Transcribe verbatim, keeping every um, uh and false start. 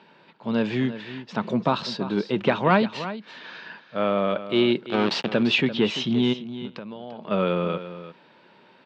qu'on a vu, c'est un comparse de Edgar Wright. Euh, et euh, c'est un monsieur qui a signé notamment euh,